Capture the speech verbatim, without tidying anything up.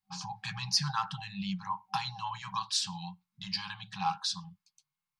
Fu è menzionato nel libro "I Know You Got Soul" di Jeremy Clarkson.